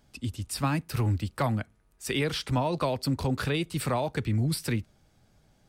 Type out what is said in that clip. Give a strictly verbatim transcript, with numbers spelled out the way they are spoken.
in die zweite Runde gegangen. Das erste Mal geht es um konkrete Fragen beim Austritt.